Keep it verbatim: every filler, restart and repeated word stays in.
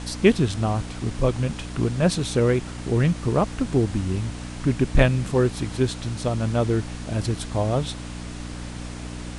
It is not repugnant to a necessary or incorruptible being to depend for its existence on another as its cause.